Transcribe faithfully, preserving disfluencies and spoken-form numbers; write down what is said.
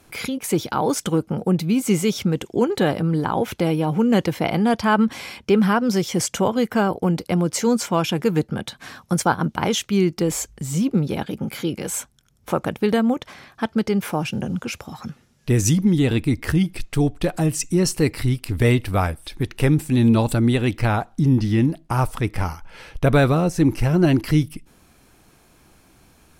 Krieg sich ausdrücken und wie sie sich mitunter im Lauf der Jahrhunderte verändert haben, dem haben sich Historiker und Emotionsforscher gewidmet. Und zwar am Beispiel des Siebenjährigen Krieges. Volkert Wildermuth hat mit den Forschenden gesprochen. Der Siebenjährige Krieg tobte als erster Krieg weltweit mit Kämpfen in Nordamerika, Indien, Afrika. Dabei war es im Kern ein Krieg